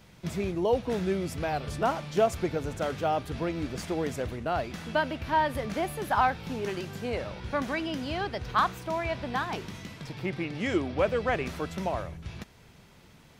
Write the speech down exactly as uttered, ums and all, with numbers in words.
Local news matters, not just because it's our job to bring you the stories every night, but because this is our community too. From bringing you the top story of the night to keeping you weather ready for tomorrow.